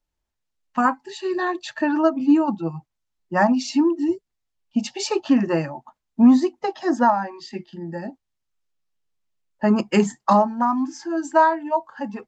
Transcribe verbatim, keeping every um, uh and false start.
farklı şeyler çıkarılabiliyordu. Yani şimdi hiçbir şekilde yok. Müzik de keza aynı şekilde. Hani es, anlamlı sözler yok. Hadi